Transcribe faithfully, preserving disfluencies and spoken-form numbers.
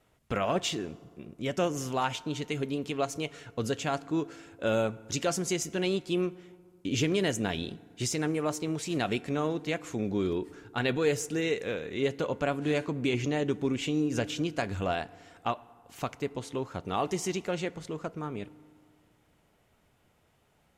Proč? Je to zvláštní, že ty hodinky vlastně od začátku, uh, říkal jsem si, jestli to není tím, že mě neznají, že si na mě vlastně musí navyknout, jak funguju, anebo jestli uh, je to opravdu jako běžné doporučení, začni takhle a fakt je poslouchat. No ale ty si říkal, že je poslouchat má, Mír.